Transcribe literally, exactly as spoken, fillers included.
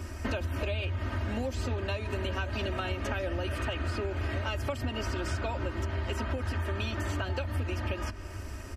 Under threat, more so now than they have been in my entire lifetime. So, as First Minister of Scotland, it's important for me to stand up for these principles.